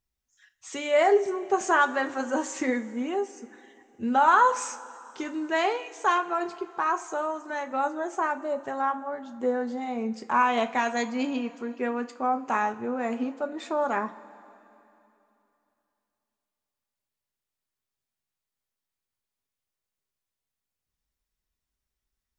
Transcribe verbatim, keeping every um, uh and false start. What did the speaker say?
Se eles não tá sabendo fazer o serviço, nós que nem sabe onde que passou os negócios, vai saber, pelo amor de Deus, gente. Ai, a casa é de rir, porque eu vou te contar, viu? É rir pra não chorar.